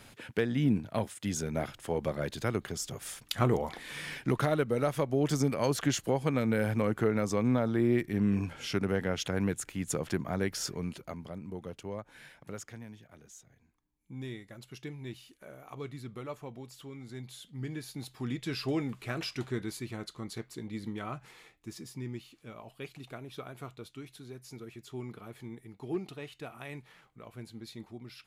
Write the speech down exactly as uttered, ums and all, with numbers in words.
Berlin auf diese Nacht vorbereitet. Hallo Christoph. Hallo. Lokale Böllerverbote sind ausgesprochen an der Neuköllner Sonnenallee, im Schöneberger Steinmetzkiez, auf dem Alex und am Brandenburger Tor. Aber das kann ja nicht alles sein. Nee, ganz bestimmt nicht. Aber diese Böllerverbotszonen sind mindestens politisch schon Kernstücke des Sicherheitskonzepts in diesem Jahr. Das ist nämlich auch rechtlich gar nicht so einfach, das durchzusetzen. Solche Zonen greifen in Grundrechte ein. Und auch wenn es ein bisschen komisch